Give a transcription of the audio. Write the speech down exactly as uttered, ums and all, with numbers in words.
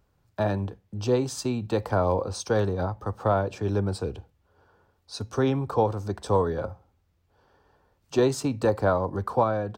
and J C Deco Australia Proprietary Limited. Supreme Court of Victoria. J C Deco required